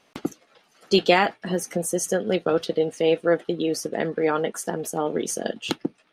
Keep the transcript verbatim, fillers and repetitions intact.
DeGette has consistently voted in favor of the use of embryonic stem cell research.